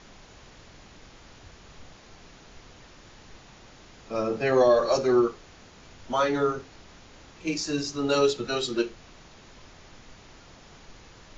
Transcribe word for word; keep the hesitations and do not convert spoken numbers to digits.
Uh, there are other minor cases than those, but those are the